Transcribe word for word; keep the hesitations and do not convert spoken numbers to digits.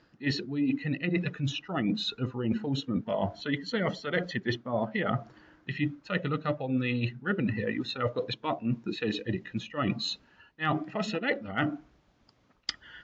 is that we can edit the constraints of reinforcement bar. So you can see I've selected this bar here. If you take a look up on the ribbon here, you'll see I've got this button that says edit constraints. Now, if I select that,